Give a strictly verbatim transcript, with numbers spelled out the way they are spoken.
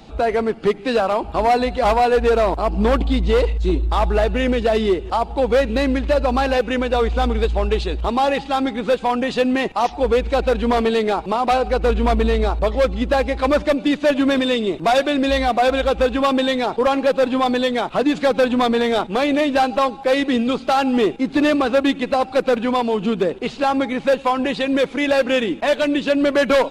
कि मैं फेंकते जा रहा हूँ, हवाले के हवाले दे रहा हूँ, आप नोट कीजिए जी। आप लाइब्रेरी में जाइए, आपको वेद नहीं मिलता है तो हमारी लाइब्रेरी में जाओ, इस्लामिक रिसर्च फाउंडेशन। हमारे इस्लामिक रिसर्च फाउंडेशन में आपको वेद का तर्जुमा मिलेगा, महाभारत का तर्जुमा मिलेगा, भगवत गीता के कम से कम तीस तर्जुमे मिलेंगे, बाइबल मिलेगा, बाइबल का तर्जुमा मिलेगा, कुरान का तर्जुमा मिलेगा, हदीस का तर्जुमा मिलेगा। मैं नहीं जानता हूँ कहीं भी हिंदुस्तान में इतने मजहबी किताब का तर्जुमा मौजूद है। इस्लामिक रिसर्च फाउंडेशन में फ्री लाइब्रेरी, एयर कंडीशन में बैठो,